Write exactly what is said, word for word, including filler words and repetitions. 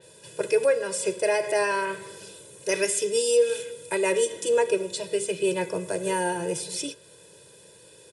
Porque bueno, se trata de recibir a la víctima que muchas veces viene acompañada de sus hijos.